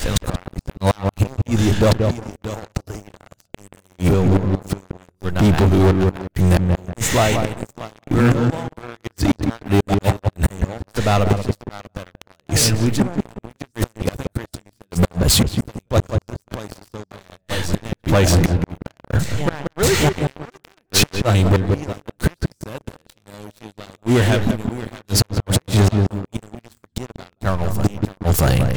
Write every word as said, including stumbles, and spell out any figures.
and allow him to be the adult, be the adult to lead us. We're not people who are reacting that. It's like we're no longer it's eternity it's about a it's about a better place. And we just I think Christian said about that. You like like this place is so bad. Place place is better. Really? She's like Christian said that. You know, she's like we were having we were having this conversation. You know, we just forget about eternal things. Eternal thing.